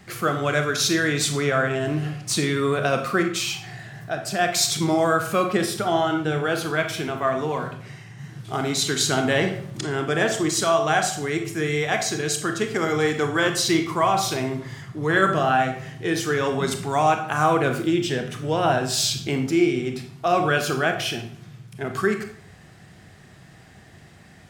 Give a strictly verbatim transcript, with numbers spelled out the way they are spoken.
from whatever series we are in to uh, preach a text more focused on the resurrection of our Lord on Easter Sunday. Uh, but as we saw last week, the Exodus, particularly the Red Sea crossing, whereby Israel was brought out of Egypt, was indeed a resurrection. You know, pre